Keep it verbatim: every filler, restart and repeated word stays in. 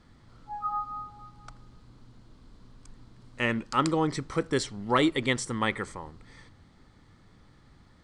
And I'm going to put this right against the microphone.